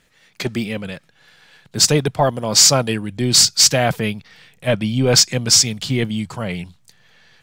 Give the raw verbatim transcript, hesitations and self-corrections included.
could be imminent. The State Department on Sunday reduced staffing at the U S Embassy in Kiev, Ukraine.